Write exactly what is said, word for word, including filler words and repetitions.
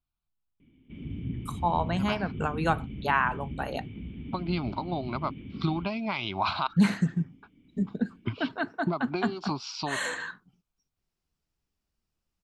คอไม่ใช่ไหมให้แบบเราหย่อนยาลงไปอ่ะ บางทีผมก็งงนะแบบรู้ได้ไงวะแบบดื้อสุด